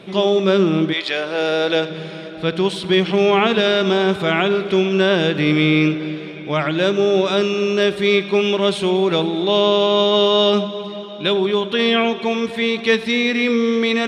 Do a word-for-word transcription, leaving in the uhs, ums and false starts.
قوما بجهالة فتصبحوا على ما فعلتم نادمين. واعلموا أن فيكم رسول الله لو يطيعكم في كثير من